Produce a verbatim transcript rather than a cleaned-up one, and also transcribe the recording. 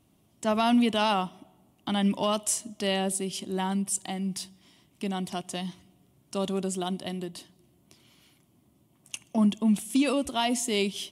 Da waren wir da, an einem Ort, der sich Land's End genannt hatte, dort, wo das Land endet. Und um vier Uhr dreißig